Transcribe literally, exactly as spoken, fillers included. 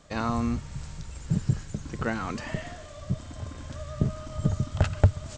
down the ground.